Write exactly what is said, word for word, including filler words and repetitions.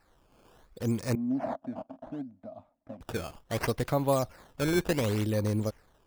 en, en mycket udda. Ja, alltså det kan vara en liten alien